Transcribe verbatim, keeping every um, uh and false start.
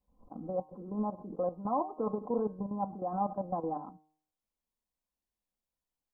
bé escrivint articles nous o bé corregint i ampliant el que ja hi ha.